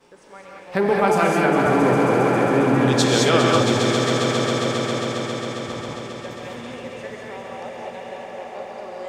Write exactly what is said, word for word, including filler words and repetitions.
행복한 삶이라는 우리 지려면